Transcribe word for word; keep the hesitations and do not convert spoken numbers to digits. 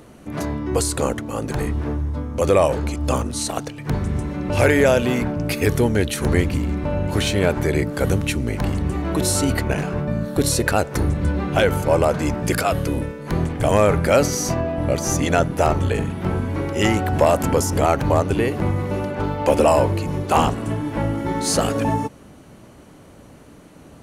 बस गांठ बांध ले, बदलाव की तान साध ले। हरियाली खेतों में झूमेगी, खुशियां तेरे कदम चूमेगी। कुछ सीख नया, कुछ सिखा तू, है फौलादी दिखा तू। कमर कस और सीना तान ले, एक बात बस गांठ बांध ले, बदलाव की तान साध ले।